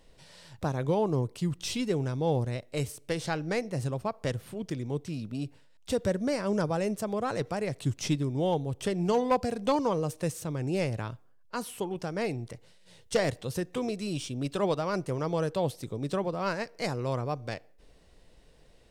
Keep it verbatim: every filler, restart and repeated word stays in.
Paragono chi uccide un amore, e specialmente se lo fa per futili motivi, cioè per me ha una valenza morale pari a chi uccide un uomo, cioè non lo perdono alla stessa maniera, assolutamente. Certo, se tu mi dici mi trovo davanti a un amore tossico, mi trovo davanti, e eh, allora vabbè.